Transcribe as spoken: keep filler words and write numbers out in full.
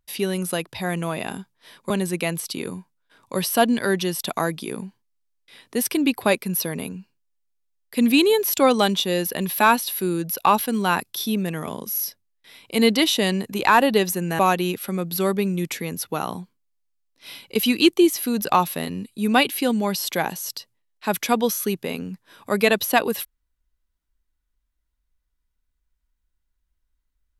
feelings like paranoia, where one is against you, or sudden urges to argue. This can be quite concerning. Convenience store lunches and fast foods often lack key minerals. In addition, the additives in the body from absorbing nutrients well. If you eat these foods often, you might feel more stressed, have trouble sleeping, or get upset with